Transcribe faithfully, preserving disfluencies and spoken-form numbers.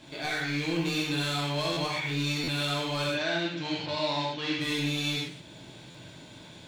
أعيننا ووحينا ولا تخاطبني